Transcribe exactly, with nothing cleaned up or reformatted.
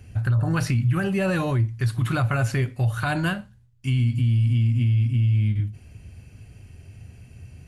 Te lo pongo así. Yo al día de hoy escucho la frase Ohana y, y, y, y- y